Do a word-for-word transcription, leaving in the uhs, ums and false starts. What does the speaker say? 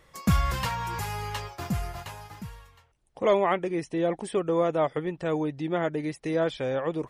kulan wacan dhegaystayaal ku soo dhowaada xubinta weydiimaha dhegaystayaasha ee cudurka